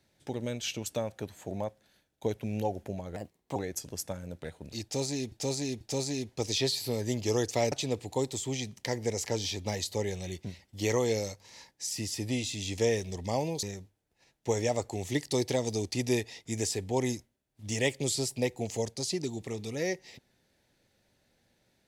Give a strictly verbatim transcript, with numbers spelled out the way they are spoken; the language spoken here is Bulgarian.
Според мен ще останат като формат, който много помага поредица да стане непреходно. И този, този, този пътешествието на един герой, това е начинът, по който служи как да разкажеш една история. Нали? Mm. Героя си седи и си живее нормално, се появява конфликт, той трябва да отиде и да се бори директно с некомфорта си, да го преодолее.